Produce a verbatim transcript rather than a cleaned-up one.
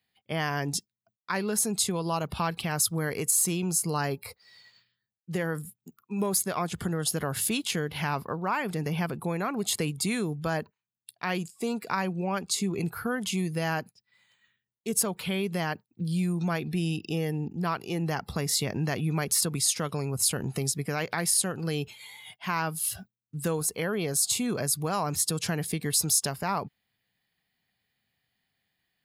And I listen to a lot of podcasts where it seems like they're, most of the entrepreneurs that are featured have arrived and they have it going on, which they do. But I think I want to encourage you that it's okay that you might be in not in that place yet and that you might still be struggling with certain things, because I, I certainly have those areas too as well. I'm still trying to figure some stuff out.